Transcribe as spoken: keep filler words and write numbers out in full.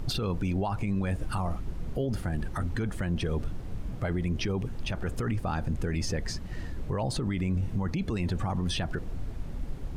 So we'll be walking with our old friend, our good friend Job, by reading Job chapter thirty-five and thirty-six. We're also reading more deeply into Proverbs chapter